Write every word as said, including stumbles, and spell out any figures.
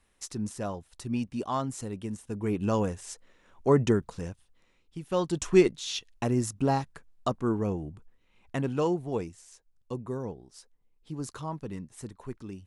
himself to meet the onset against the great Lois, or Dirtcliffe, he felt a twitch at his black upper robe, and a low voice, a girl's, he was confident, said quickly,